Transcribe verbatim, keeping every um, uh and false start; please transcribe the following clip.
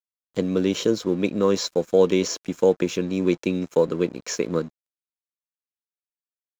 and Malaysians will make noise for four days before patiently waiting for the next statement